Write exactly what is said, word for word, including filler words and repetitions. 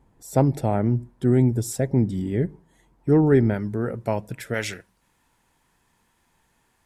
Sometime during the second year, you'll remember about the treasure.